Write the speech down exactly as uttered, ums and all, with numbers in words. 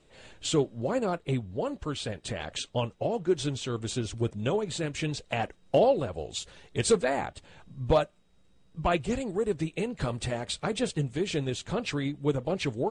So why not a one percent tax on all goods and services with no exemptions at all levels? It's a V A T, but by getting rid of the income tax, I just envision this country with a bunch of workers